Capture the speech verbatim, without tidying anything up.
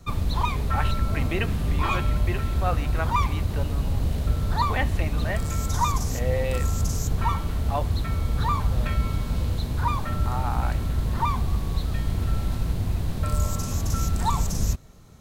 Acho que o primeiro filme, o primeiro filme ali que ela foi gritando, conhecendo, né? É. Ao... Ai.